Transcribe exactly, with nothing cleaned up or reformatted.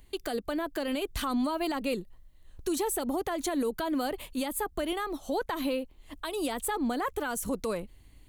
ही कल्पना करणे थांबवावे लागेल. तुझ्या सभोवतालच्या लोकांवर याचा परिणाम होत आहे आणि याचा मला त्रास होतोय.